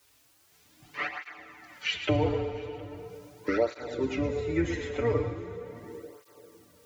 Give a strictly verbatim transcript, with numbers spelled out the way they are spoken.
Что ужасно случилось с ее сестрой?